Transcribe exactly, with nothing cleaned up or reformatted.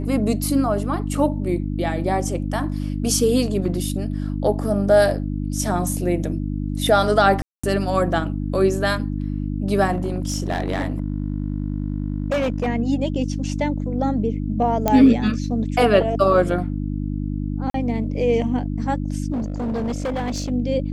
Ve bütün lojman çok büyük bir yer gerçekten. Bir şehir gibi düşünün. O konuda şanslıydım. Şu anda da arkadaşlarım oradan. O yüzden güvendiğim kişiler yani. Evet, yani yine geçmişten kurulan bir bağlar yani sonuç olarak. Evet, doğru. Aynen, e, ha, haklısın bu konuda. Mesela şimdi